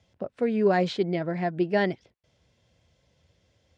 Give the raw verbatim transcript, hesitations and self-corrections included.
But for you I should never have begun it.